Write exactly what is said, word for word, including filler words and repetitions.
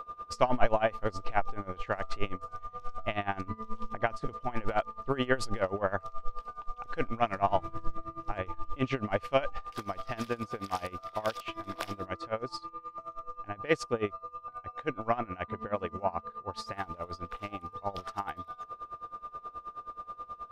Just all my life, I was the captain of the track team, and I got to a point about three years ago where I couldn't run at all. I injured my foot with my tendons in my arch and under my toes, and I basically, I couldn't run and I could barely walk or stand. I was in pain all the time.